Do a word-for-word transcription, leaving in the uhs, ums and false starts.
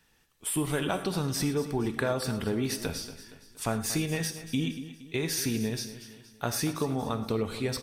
Sus relatos han sido publicados en revistas, fanzines y e-zines, así como antologías